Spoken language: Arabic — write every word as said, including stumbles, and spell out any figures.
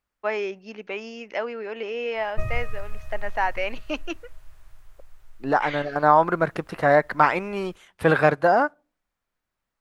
ويجي لي بعيد قوي ويقول لي ايه يا استاذ، اقول له استنى ساعه تاني. لا انا انا عمري ما ركبت كاياك، مع اني في الغردقه